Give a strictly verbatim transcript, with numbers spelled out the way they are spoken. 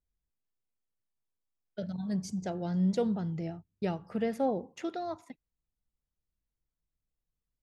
야, 나는 진짜 완전 반대야. 야, 그래서 초등학생